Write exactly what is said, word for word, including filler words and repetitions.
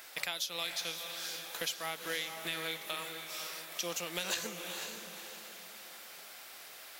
I catch the likes of Chris Bradbury, Neil Hooper, George McMillan.